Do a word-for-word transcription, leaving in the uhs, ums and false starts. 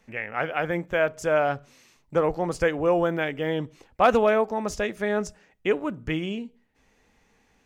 game. I, I think that uh, that Oklahoma State will win that game. By the way, Oklahoma State fans, it would be